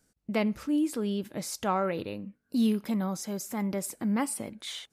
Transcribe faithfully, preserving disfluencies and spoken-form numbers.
then please leave a star rating. You can also send us a message